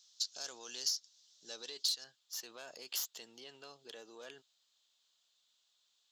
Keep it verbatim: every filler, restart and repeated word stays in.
los árboles, la brecha se va extendiendo gradualmente.